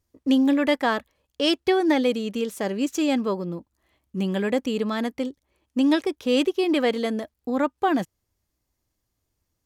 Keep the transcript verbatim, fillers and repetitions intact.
നിങ്ങളുടെ കാർ ഏറ്റവും നല്ല രീതിയിൽ സർവീസ് ചെയ്യാൻ പോകുന്നു; നിങ്ങളുടെ തീരുമാനത്തിൽ നിങ്ങൾക്ക് ഖേദിക്കേണ്ടി വരില്ലെന്ന് ഉറപ്പാണ്,